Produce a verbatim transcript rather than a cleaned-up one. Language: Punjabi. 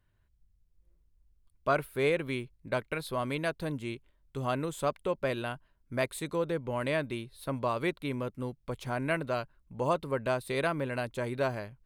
ਪਰ ਫਿਰ ਵੀ, ਡਾਕਟਰ ਸਵਾਮੀਨਾਥਨ ਜੀ, ਤੁਹਾਨੂੰ ਸਭ ਤੋਂ ਪਹਿਲਾਂ ਮੈਕਸੀਕੋ ਦੇ ਬੌਣਿਆਂ ਦੀ ਸੰਭਾਵਿਤ ਕੀਮਤ ਨੂੰ ਪਛਾਣਨ ਦਾ ਬਹੁਤ ਵੱਡਾ ਸਿਹਰਾ ਮਿਲਣਾ ਚਾਹੀਦਾ ਹੈ।